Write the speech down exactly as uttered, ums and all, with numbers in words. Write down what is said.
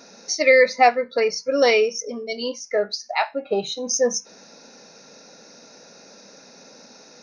Capacitors have replaced relays in many scopes of application since